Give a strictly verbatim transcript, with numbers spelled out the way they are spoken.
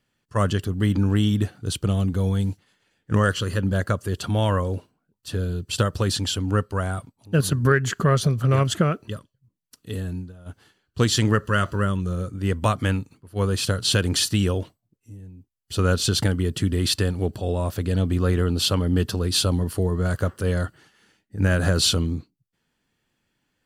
project with Read and Read that's been ongoing. And we're actually heading back up there tomorrow to start placing some riprap. That's a bridge crossing the Penobscot? Yep. yep. And uh, placing riprap around the, the abutment before they start setting steel. And so that's just going to be a two-day stint. We'll pull off again. It'll be later in the summer, mid to late summer before we're back up there. And that has some